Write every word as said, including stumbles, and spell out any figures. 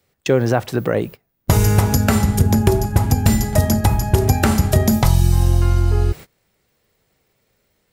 Join us after the break.